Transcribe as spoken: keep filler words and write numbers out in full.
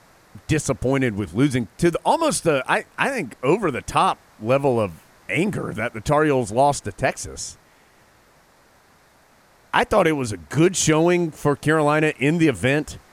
disappointed with losing to the, almost the, I, I think, over-the-top level of anger that the Tar Heels lost to Texas. I thought it was a good showing for Carolina in the event.